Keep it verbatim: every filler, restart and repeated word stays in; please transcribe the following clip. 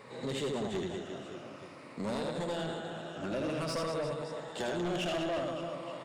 نشيطا جدا. وهنا على الحصر كان ما شاء الله